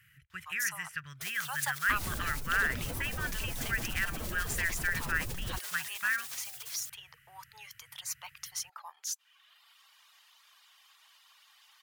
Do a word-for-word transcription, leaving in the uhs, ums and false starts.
With irresistible deals and delightful R O I, save on cheeseworthy animal welfare certified meat like Spiral. Sin livstid åtnjutit respekt för sin konst.